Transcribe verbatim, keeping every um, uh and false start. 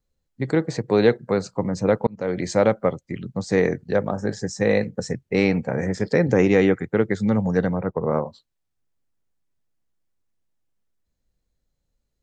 Yo creo que se podría pues comenzar a contabilizar a partir, no sé, ya más del sesenta, setenta, desde setenta diría yo, que creo que es uno de los mundiales más recordados.